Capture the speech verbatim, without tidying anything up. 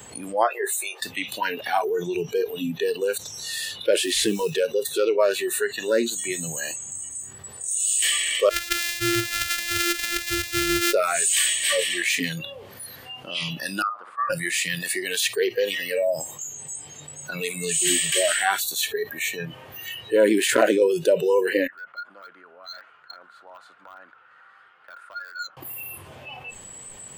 You want your feet to be pointed outward a little bit when you deadlift, especially sumo deadlift, because otherwise your freaking legs would be in the way. But side of your shin, um, and not the front of your shin if you're going to scrape anything at all. I don't even really believe the bar has to scrape your shin. Yeah, he was trying to go with a double overhand. I have no idea why. I just lost his mind. Got fired up.